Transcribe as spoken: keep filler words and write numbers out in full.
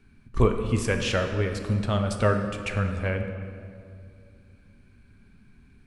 Put, he said sharply as Quintana started to turn his head.